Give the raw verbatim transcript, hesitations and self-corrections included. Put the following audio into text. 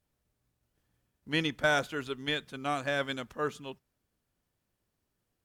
Many pastors admit to not having a personal